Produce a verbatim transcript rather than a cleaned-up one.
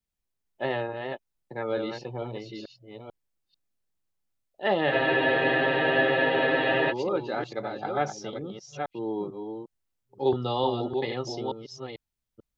É, trabalhista realmente. É, eu já trabalhava assim, tipo, ou não, ou penso nisso,